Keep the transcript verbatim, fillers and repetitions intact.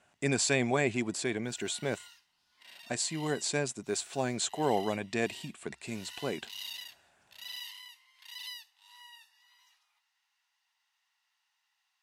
In the same way, he would say to Mister Smith, "I see where it says that this flying squirrel run a dead heat for the king's plate."